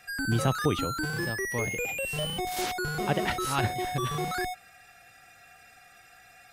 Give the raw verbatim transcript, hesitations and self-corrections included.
ミサっぽいでしょ。ミサっぽい。あれあ